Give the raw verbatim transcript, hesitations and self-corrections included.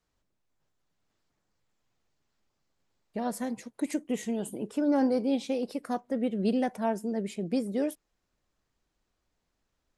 Ya sen çok küçük düşünüyorsun. iki milyon dediğin şey iki katlı bir villa tarzında bir şey. Biz diyoruz